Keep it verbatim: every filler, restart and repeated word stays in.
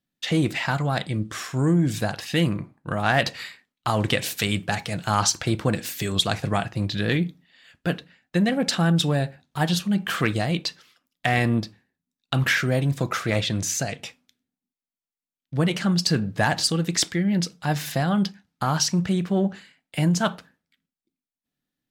achieve? How do I improve that thing, right? I would get feedback and ask people, and it feels like the right thing to do. But then there are times where I just want to create, and I'm creating for creation's sake. When it comes to that sort of experience, I've found asking people ends up